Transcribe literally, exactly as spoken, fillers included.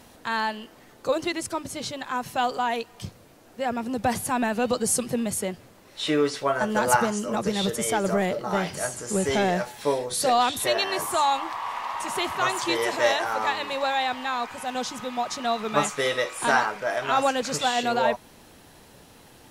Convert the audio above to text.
And going through this competition, I've felt like that I'm having the best time ever, but there's something missing. She was one of and the last And that's been not being able to celebrate this with her. So I'm singing this song to say thank you to her for getting me where I am now, because I know she's been watching over me. Must be a bit sad, but it must I want to just let her know that I